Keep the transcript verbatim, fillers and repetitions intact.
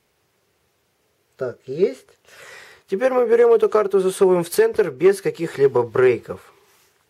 Так, есть. Теперь мы берем эту карту, засовываем в центр без каких-либо брейков.